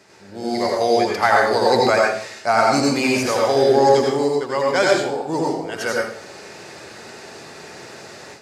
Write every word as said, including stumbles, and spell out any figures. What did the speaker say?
rule the whole entire world, but uh, Luke means the whole world to rule. The world does rule. That's a